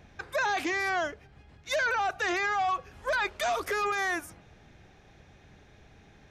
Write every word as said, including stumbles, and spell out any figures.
Back here! You're not the hero! Red Goku is!